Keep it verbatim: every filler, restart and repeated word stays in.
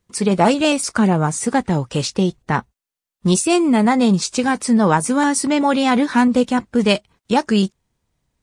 つれ大レースからは姿を消していった。にせんななねんしちがつのワズワースメモリアルハンデキャップで約いち